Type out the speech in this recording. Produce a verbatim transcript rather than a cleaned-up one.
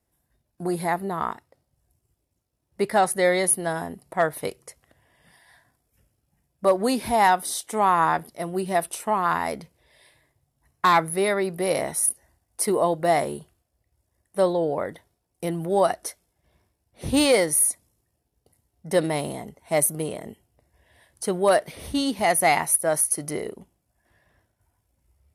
We have not, because there is none perfect. But we have strived and we have tried our very best to obey the Lord in what His demand has been, to what He has asked us to do.